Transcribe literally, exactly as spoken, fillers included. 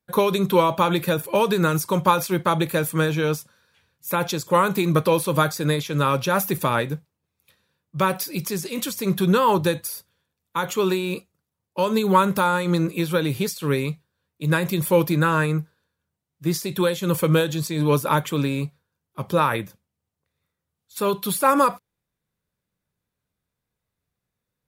According to our public health ordinance, compulsory public health measures such as quarantine, but also vaccination are justified. But it is interesting to know that actually only one time in Israeli history, in nineteen forty-nine, this situation of emergency was actually applied. So to sum up,